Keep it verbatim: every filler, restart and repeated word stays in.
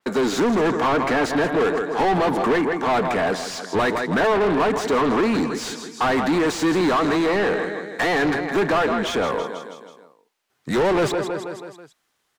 The Zoomer Podcast Network, home of great podcasts like Marilyn Lightstone Reads, Idea City on the Air, and The Garden Show. You're listening.